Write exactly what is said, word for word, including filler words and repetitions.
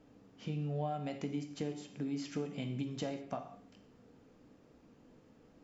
Hinghwa Methodist Church Lewis Road and Binjai Park